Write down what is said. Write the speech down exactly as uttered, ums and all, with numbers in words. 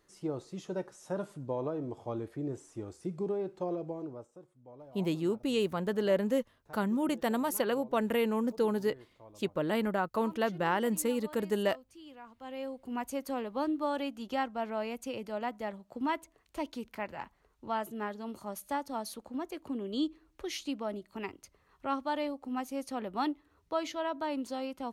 siyasi şudak sırf balay muhalifin siyasi guruh Taliban ve sırf balay இந்த யூபிஐ வந்ததுல இருந்து கண்மூடித்தனமா செலவு பண்றேனோன்னு தோணுது. இப்பெல்லாம் என்னோட அக்கவுண்ட்ல பேலன்ஸே இருக்கிறது இல்ல. رهبر حکومت طالبان بار دیگر بر رعایت عدالت در حکومت تاکید کرده و از مردم خواسته تا از حکومت کنونی پشتیبانی کنند. رهبر حکومت طالبان با اشاره به امضای